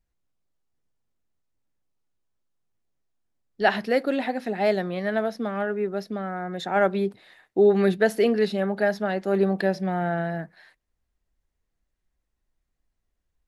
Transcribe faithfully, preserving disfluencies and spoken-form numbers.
لا، هتلاقي كل حاجة في العالم. يعني أنا بسمع عربي وبسمع مش عربي، ومش بس انجليش. يعني ممكن اسمع ايطالي، ممكن اسمع